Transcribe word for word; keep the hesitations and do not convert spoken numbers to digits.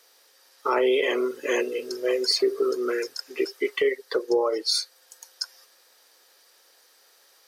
"I am an invincible man," repeated the voice.